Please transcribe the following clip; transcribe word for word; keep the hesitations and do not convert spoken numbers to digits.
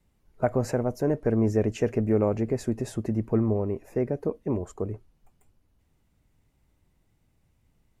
La conservazione permise ricerche biologiche sui tessuti di polmoni, fegato e muscoli.